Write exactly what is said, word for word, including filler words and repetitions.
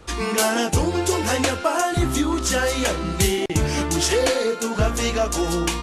ngana tumtum hanya pale future yange ushe tukafika go